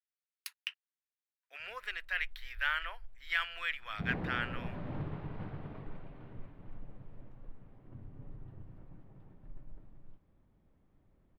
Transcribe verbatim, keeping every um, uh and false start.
Umuthi ni tariki ithano ya mweri wa gatano.